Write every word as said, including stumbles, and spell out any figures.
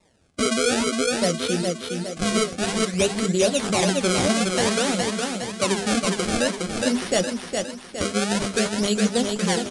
Make